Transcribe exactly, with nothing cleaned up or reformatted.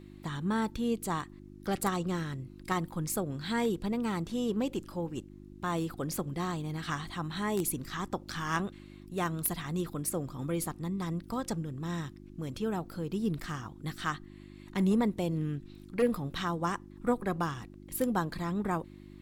สามารถที่จะกระจายงานการขนส่งให้พนักงานที่ไม่ติดโควิดไปขนส่งได้นะคะทำให้สินค้าตกค้างยังสถานีขนส่งของบริษัทนั้นๆก็จำนวนมากเหมือนที่เราเคยได้ยินข่าวนะคะอันนี้มันเป็นเรื่องของภาวะโรคระบาดซึ่งบางครั้งเรา